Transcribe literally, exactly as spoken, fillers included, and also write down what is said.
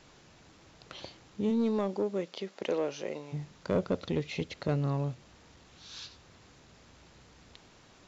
Я не могу войти в приложение. Как отключить каналы?